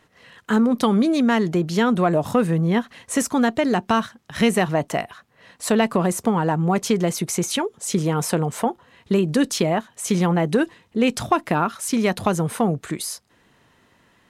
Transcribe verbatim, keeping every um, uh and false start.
Un montant minimal des biens doit leur revenir, c'est ce qu'on appelle la part réservataire. Cela correspond à la moitié de la succession, s'il y a un seul enfant, les deux tiers, s'il y en a deux, les trois quarts, s'il y a trois enfants ou plus.